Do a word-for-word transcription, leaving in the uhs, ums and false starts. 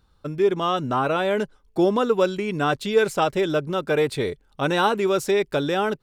મંદિરમાં, નારાયણ કોમલવલ્લી નાચિયર સાથે લગ્ન કરે છે અને આ દિવસે કલ્યાણ